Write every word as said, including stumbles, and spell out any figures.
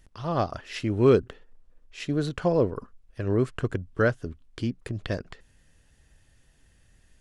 Ah, she would. She was a Tolliver, and Ruth took a breath of deep content.